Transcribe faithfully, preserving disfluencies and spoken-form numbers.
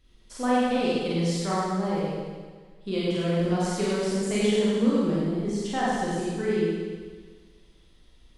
Slight ache in his strong leg. He enjoyed the muscular sensation of movement in his chest as he breathed.